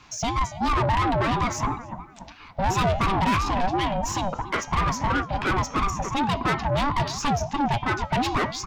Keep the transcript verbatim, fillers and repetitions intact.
Siapa-siapa berani masa? Usai parabéns número cinco, as provas foram aplicadas para sessenta e quatro mil oitocentos e trinta e quatro candidatos.